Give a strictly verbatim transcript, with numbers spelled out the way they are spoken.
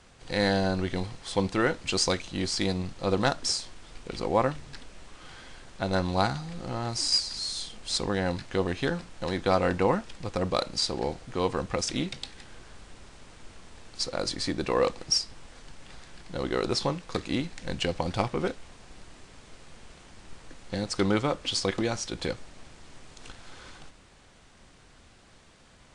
and we can swim through it just like you see in other maps. There's the water. And then last, so we're going to go over here, and we've got our door with our buttons. So we'll go over and press E. So as you see, the door opens. Now we go to this one, click E, and jump on top of it. And it's going to move up just like we asked it to.